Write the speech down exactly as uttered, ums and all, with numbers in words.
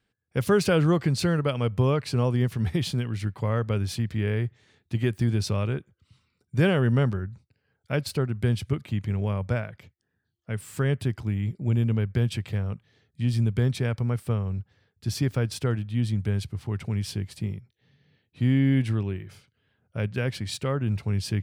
At first, I was real concerned about my books and all the information that was required by the C P A to get through this audit. Then I remembered I'd started bench bookkeeping a while back. I frantically went into my bench account using the bench app on my phone to see if I'd started using bench before twenty sixteen. Huge relief. I'd actually started in twenty sixteen.